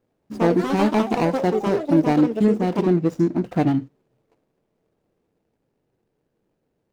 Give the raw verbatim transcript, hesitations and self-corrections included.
zeugen zahlreiche Aufsätze von seinem vielseitigen Wissen und Können.